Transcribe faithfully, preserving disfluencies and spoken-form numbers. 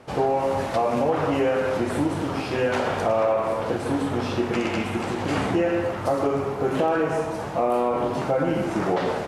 то многие присутствующие, присутствующие при Иисусе Христе как бы пытались утихомирить его.